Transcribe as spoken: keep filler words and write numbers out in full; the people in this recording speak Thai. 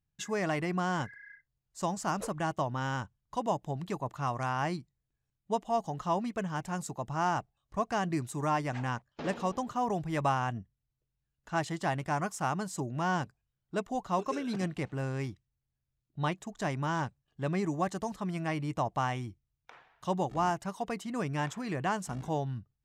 ช่วยอะไรได้มากสองสามสัปดาห์ต่อมาเขาบอกผมเกี่ยวกับข่าวร้ายว่าพ่อของเขามีปัญหาทางสุขภาพเพราะการดื่มสุราอย่างหนักและเขาต้องเข้าโรงพยาบาลค่าใช้จ่ายในการรักษามันสูงมากและพวกเขาก็ไม่มีเงินเก็บเลยไมค์ทุกข์ใจมากและไม่รู้ว่าจะต้องทำยังไงดีต่อไปเขาบอกว่าถ้าเขาไปที่หน่วยงานช่วยเหลือด้านสังคม